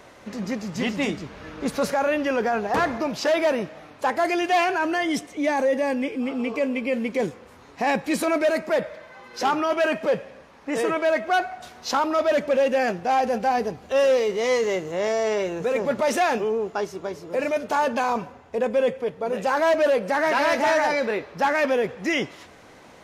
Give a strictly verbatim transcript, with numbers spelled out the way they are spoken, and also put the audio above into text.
GT GT sports রেঞ্জের গাড়ি একদম সেই গাড়ি চাকা গেলি দেখেন আপনার ইয়ার এটা নিকেল নিকেল নিকেল হ্যাঁ পিছনে ব্রেক প্যাড সামনেও ব্রেক প্যাড পিছনে ব্রেক প্যাড সামনেও ব্রেক প্যাড এই দেন দাই দেন দাই দেন এই এই এই ব্রেক প্যাড পাইছেন পাইছি পাইছি এর মধ্যে তার দাম এটা ব্রেক প্যাড মানে জায়গায় ব্রেক জায়গায় জায়গায় ব্রেক জায়গায় ব্রেক জি